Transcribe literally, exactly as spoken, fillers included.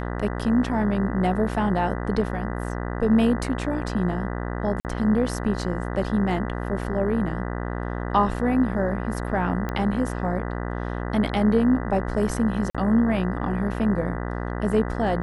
that King Charming never found out the difference, but made to Troutina all the tender speeches that he meant for Florina, offering her his crown and his heart, and ending by placing his own ring on her finger as a pledge